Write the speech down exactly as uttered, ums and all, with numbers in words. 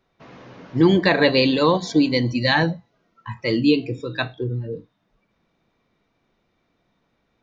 Nunca reveló su identidad hasta el día en que fue capturado.